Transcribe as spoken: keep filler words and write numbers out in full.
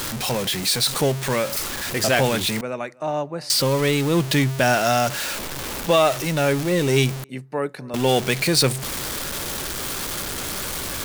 apologies, just corporate exactly. apology, where they're like, oh, we're sorry, we'll do better. But, you know, really, you've broken the law because of